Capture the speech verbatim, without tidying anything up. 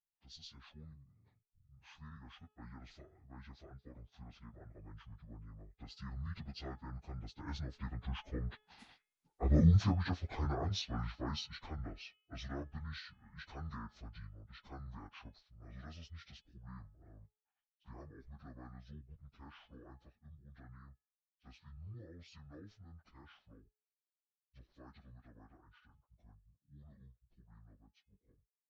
das ist ja schon ein schwieriger Schritt, weil ich, ja das, weil ich ja Verantwortung für das Leben anderer Menschen mit übernehme. Dass deren Miete bezahlt werden kann, dass da Essen auf deren Tisch kommt. Aber irgendwie habe ich davor keine Angst, weil ich weiß, ich kann das. Also da bin ich, ich kann Geld verdienen und ich kann Wert schöpfen. Also das ist nicht das Problem. Wir haben auch mittlerweile so guten Cashflow einfach im Unternehmen, dass wir nur aus dem laufenden Cashflow noch weitere Mitarbeiter einstellen könnten, ohne irgendein Problem dabei zu bekommen.